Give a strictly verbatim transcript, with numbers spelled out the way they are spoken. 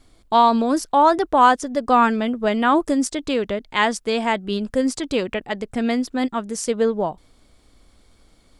Almost all the parts of the government were now constituted as they had been constituted at the commencement of the Civil War.